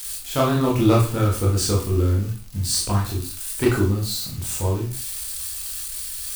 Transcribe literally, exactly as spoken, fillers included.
Shall I not love her for herself alone, in spite of fickleness and folly?